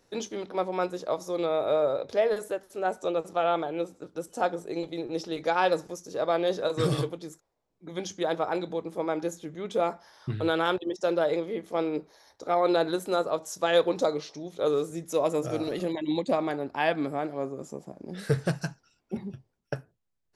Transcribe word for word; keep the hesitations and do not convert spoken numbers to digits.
ein Spiel mitgemacht, wo man sich auf so eine äh, Playlist setzen lässt und das war am Ende des, des Tages irgendwie nicht legal, das wusste ich aber nicht. Also mir wurde dieses Gewinnspiel einfach angeboten von meinem Distributor mhm. und dann haben die mich dann da irgendwie von dreihundert Listeners auf zwei runtergestuft. Also es sieht so aus, als würden ja. ich und meine Mutter meine Alben hören, aber so ist das halt nicht.